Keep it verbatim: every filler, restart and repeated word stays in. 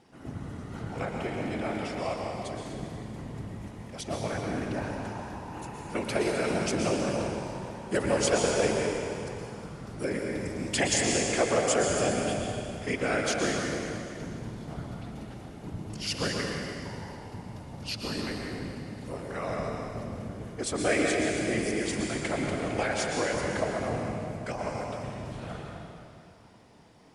Olen teidän slavantse. Jos ne olen ylkää. No taken on to know them. You know said that they they intentionally cover up certain things. He died screaming. Screaming. Screaming. Oh God. It's amazing that the atheists, when they come to their last breath, are calling on God.